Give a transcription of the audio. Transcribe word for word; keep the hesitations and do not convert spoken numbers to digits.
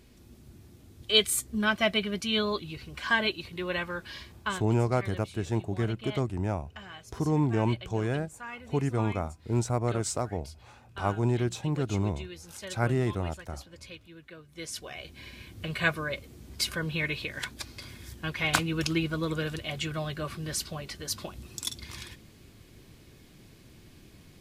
It's not that big of a deal. You can cut it. You can do whatever. 소녀가 대답대신 고개를 끄덕이며 푸른 면토에 호리병과 은사발을 싸고 바구니를 챙겨둔 후 자리에 일어났다. From here to here. Okay, and you would leave a little bit of an edge. You would only go from this point to this point.